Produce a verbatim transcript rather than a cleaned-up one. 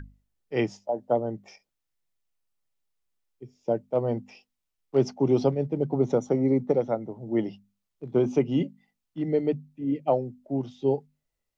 Exactamente, exactamente. Pues curiosamente me comencé a seguir interesando, Willy. Entonces seguí y me metí a un curso